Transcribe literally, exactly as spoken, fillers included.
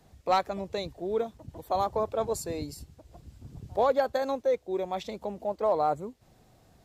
placa não tem cura. Vou falar uma coisa pra vocês. Pode até não ter cura, mas tem como controlar, viu?